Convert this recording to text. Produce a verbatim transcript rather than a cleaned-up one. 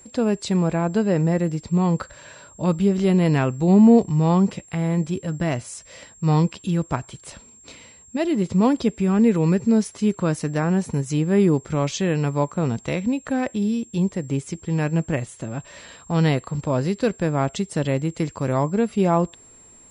Putovat ćemo radove Meredith Monk objavljene na albumu Monk and the Abyss, Monk i opatica. Meredith Monk je pionir umetnosti koja se danas nazivaju proširena vokalna tehnika i interdisciplinarna predstava. Ona je kompozitor, pevačica, reditelj, koreograf i autor